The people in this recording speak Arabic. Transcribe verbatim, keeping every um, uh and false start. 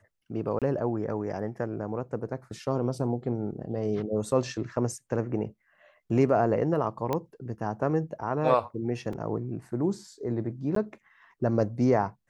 بيبقى قليل قوي قوي. يعني انت المرتب بتاعك في الشهر مثلا ممكن ما ي- ما يوصلش ل خمسة ستة آلاف جنيه. ليه بقى؟ لان العقارات بتعتمد على اه. الكوميشن او الفلوس اللي بتجيلك لما تبيع.